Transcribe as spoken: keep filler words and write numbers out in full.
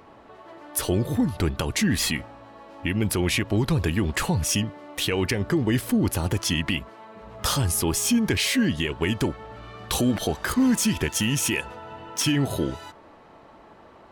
从混沌到秩序，人们总是不断地用创新挑战更为复杂的疾病，探索新的视野维度，突破科技的极限。金湖